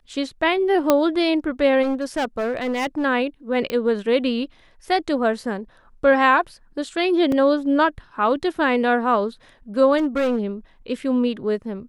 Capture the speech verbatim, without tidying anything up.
She spent the whole day in preparing the supper, and at night, when it was ready, said to her son, "Perhaps the stranger knows not how to find our house. Go and bring him, if you meet with him.